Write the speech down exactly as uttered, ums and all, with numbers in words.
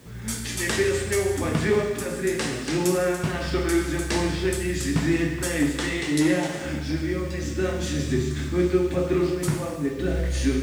Небесный упадет на зрение, желаю нашим людям больше не сидеть на измене. Я живем не сдамся здесь, в этом подружной главной так все.